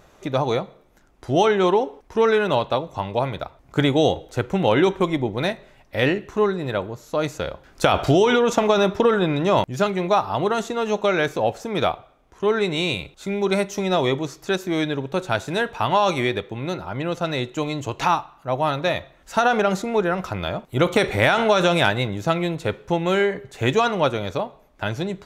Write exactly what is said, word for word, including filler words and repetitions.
기도 하고요. 부원료로 프롤린을 넣었다고 광고합니다. 그리고 제품 원료 표기 부분에 L 프롤린이라고 써 있어요. 자, 부원료로 첨가된 프롤린은요, 유산균과 아무런 시너지 효과를 낼 수 없습니다. 프롤린이 식물의 해충이나 외부 스트레스 요인으로부터 자신을 방어하기 위해 내뿜는 아미노산의 일종인 좋다라고 하는데, 사람이랑 식물이랑 같나요? 이렇게 배양 과정이 아닌 유산균 제품을 제조하는 과정에서 단순히